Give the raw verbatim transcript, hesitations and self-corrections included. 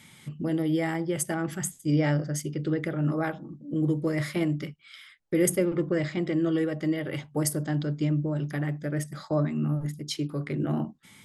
bueno, ya, ya estaban fastidiados, así que tuve que renovar un grupo de gente, pero este grupo de gente no lo iba a tener expuesto tanto tiempo al carácter de este joven, ¿no? De este chico que no,